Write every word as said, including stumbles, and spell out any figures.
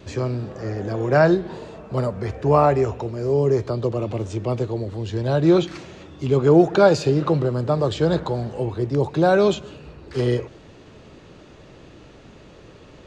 Eh, laboral, bueno, vestuarios, comedores, tanto para participantes como funcionarios, y lo que busca es seguir complementando acciones con objetivos claros. Eh,